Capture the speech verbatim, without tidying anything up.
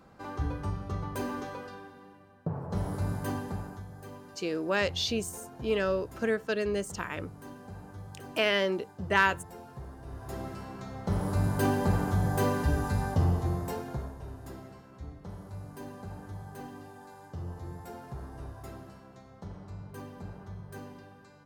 to what she's, you know, put her foot in this time. And that's